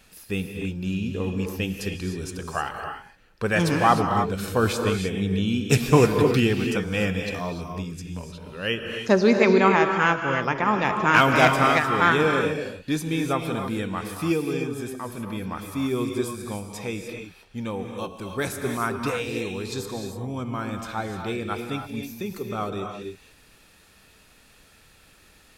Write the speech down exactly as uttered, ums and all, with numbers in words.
think we need or we think to do is to cry. But that's probably the first thing that we need in order to be able to manage all of these emotions, right? Because we think we don't have time for it. Like, I don't got time I don't got time for it, yeah. This means I'm going to be in my feelings. This, I'm going to be in my feels. This is going to take, you know, up the rest of my day, or it's just going to ruin my entire day. And I think we think about it